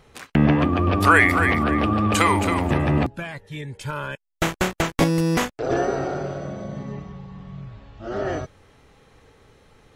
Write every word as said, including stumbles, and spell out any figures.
Three, two, back in time.